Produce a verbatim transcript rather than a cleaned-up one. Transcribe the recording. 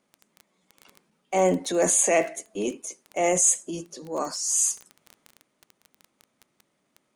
and to accept it as it was.